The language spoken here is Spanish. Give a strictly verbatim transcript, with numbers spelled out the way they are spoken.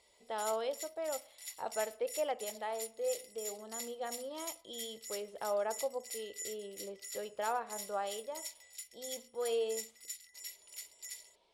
Todo eso, pero aparte que la tienda es de, de una amiga mía y pues ahora como que eh, le estoy trabajando a ella y pues